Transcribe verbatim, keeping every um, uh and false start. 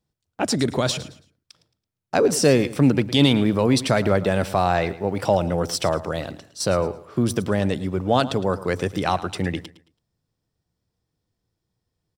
That's a good question. I would say from the beginning, we've always tried to identify what we call a North Star brand. So who's the brand that you would want to work with if the opportunity